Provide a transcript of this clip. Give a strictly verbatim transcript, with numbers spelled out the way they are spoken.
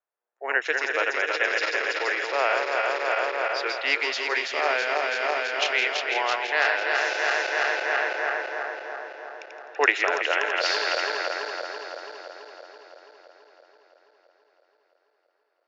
four hundred fifty divided by ten is forty-five. So D equals forty-five, which means one has forty-five times.